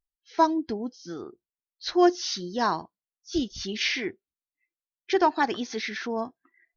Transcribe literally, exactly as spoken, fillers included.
方读子，撮其要，记其事。这段话的意思是说，